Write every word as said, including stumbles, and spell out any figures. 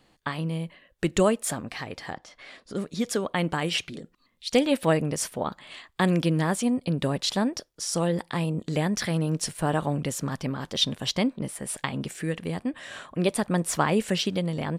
eine Bedeutsamkeit hat. So, hierzu ein Beispiel. Stell dir Folgendes vor. An Gymnasien in Deutschland soll ein Lerntraining zur Förderung des mathematischen Verständnisses eingeführt werden. Und jetzt hat man zwei verschiedene Lern-